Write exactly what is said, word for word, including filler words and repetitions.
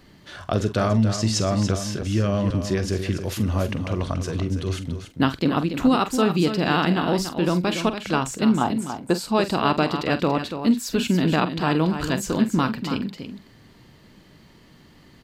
Also da muss ich sagen, dass wir sehr, sehr viel Offenheit und Toleranz erleben durften. Nach dem Abitur absolvierte er eine Ausbildung bei Schottglas in Mainz. Bis heute arbeitet er dort, inzwischen in der Abteilung Presse und Marketing.